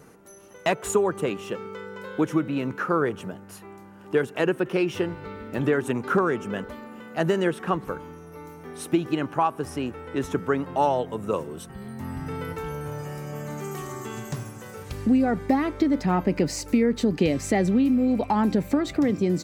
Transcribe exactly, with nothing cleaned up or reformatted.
exhortation, which would be encouragement. There's edification and there's encouragement, and then there's comfort. Speaking in prophecy is to bring all of those. We are back to the topic of spiritual gifts as we move on to First Corinthians